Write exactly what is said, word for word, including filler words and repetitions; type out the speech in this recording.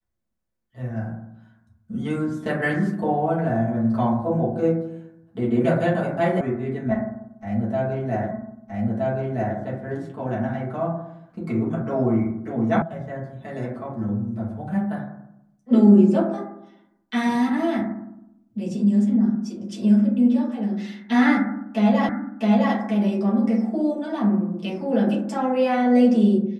À, như San Francisco á, là mình còn có một cái địa điểm nào khác đâu. Em thấy là review trên mạng người ta ghi là người ta ghi là San Francisco là nó hay có cái kiểu mà đồi đồi dốc hay sao, hay là em không lộn thành phố khác ta? Đồi dốc á? À, để chị nhớ xem nào, chị chị nhớ phải New York hay là, à, cái là cái là cái đấy có một cái khu, nó là cái khu là Victoria Lady.